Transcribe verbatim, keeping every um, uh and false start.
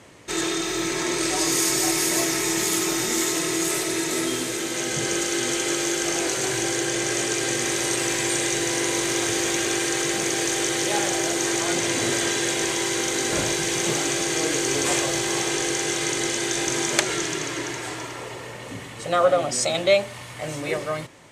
So now we're done with sanding, and we are going